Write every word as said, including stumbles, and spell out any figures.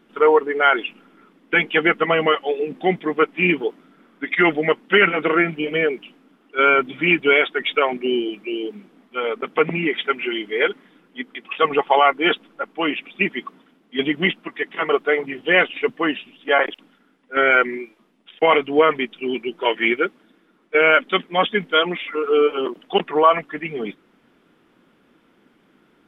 extraordinários, tem que haver também uma, um comprovativo de que houve uma perda de rendimento uh, devido a esta questão do, do, da, da pandemia que estamos a viver, e, e porque estamos a falar deste apoio específico. E eu digo isto porque a Câmara tem diversos apoios sociais um, fora do âmbito do, do Covid. Uh, portanto, nós tentamos uh, controlar um bocadinho isso.